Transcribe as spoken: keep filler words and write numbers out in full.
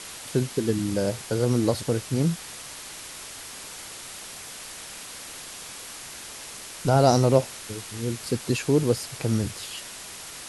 فلفل الحزام الأصفر اتنين. لا لا، أنا رحت فضلت ست شهور بس مكملتش.